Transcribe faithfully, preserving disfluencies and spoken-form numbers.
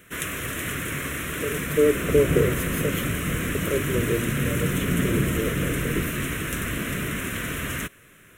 In the third quarter in succession, the Cardinal didn't manage to win the race.